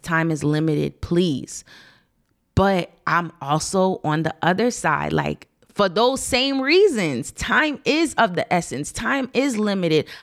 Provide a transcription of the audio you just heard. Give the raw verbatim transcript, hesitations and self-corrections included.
Time is limited, please. But I'm also on the other side, like, for those same reasons, time is of the essence. Time is limited.